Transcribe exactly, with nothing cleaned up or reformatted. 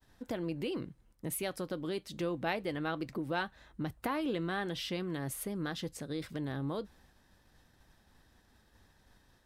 תלמידים. נשיא ארצות הברית ג'ו ביידן אמר בתגובה, מתי למען השם נעשה מה שצריך ונעמוד?